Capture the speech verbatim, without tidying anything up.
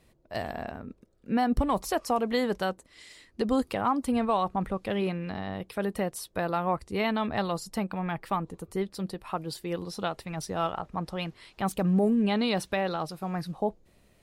Eh, men på något sätt så har det blivit att det brukar antingen vara att man plockar in eh, kvalitetsspelare rakt igenom, eller så tänker man mer kvantitativt som typ Huddersfield och sådär tvingas göra, att man tar in ganska många nya spelare, så får man liksom hoppa